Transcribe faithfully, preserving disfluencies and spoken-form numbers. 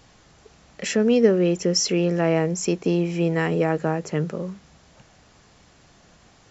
Show Me The Way to Sri Layan Sithi Vinayagar Temple.